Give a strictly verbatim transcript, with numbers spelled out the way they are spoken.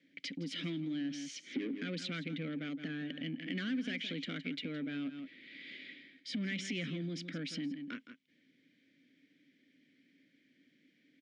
was homeless. I was talking to her about that, and, and I was actually talking to her about, so when I see a homeless person, I,